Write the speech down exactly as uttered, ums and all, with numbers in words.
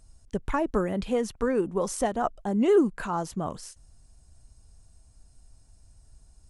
The Piper and his brood will set up a new cosmos.